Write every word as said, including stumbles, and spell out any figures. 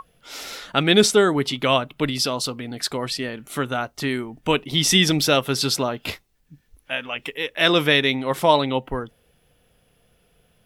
a minister, which he got, but he's also been excoriated for that too. But he sees himself as just like, uh, like elevating or falling upward.